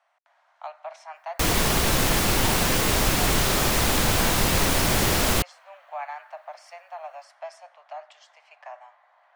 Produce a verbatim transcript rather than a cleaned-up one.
El percentatge és d'un quaranta per cent de la despesa total justificada.